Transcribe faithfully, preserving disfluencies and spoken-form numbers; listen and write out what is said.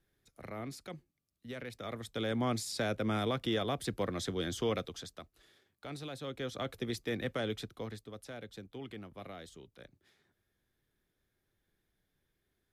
Ranska. Järjestö arvostelee maan säätämää lakia lapsipornosivujen suodatuksesta. Kansalaisoikeusaktivistien epäilykset kohdistuvat säädöksen tulkinnanvaraisuuteen.